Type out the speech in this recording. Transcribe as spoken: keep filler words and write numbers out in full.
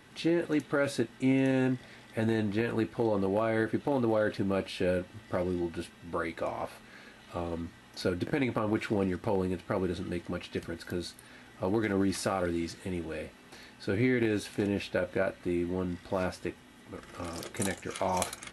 Gently press it in, and then gently pull on the wire. If you pull on the wire too much, uh, probably will just break off. Um, so depending upon which one you're pulling, it probably doesn't make much difference, because uh, we're going to resolder these anyway. So here it is finished. I've got the one plastic uh, connector off.